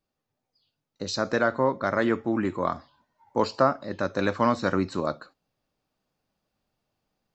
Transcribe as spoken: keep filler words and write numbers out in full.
Esaterako garraio publikoa, posta eta telefono zerbitzuak.